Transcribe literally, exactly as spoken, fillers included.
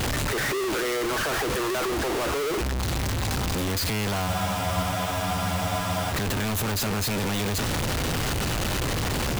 que siempre nos hace temblar un poco a todos. Y es que la que el terreno forestal reciente mayores